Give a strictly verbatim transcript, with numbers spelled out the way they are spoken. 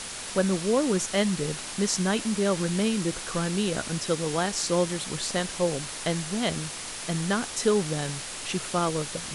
When the war was ended, Miss Nightingale remained at the Crimea until the last soldiers were sent home, and then, and not till then, she followed them.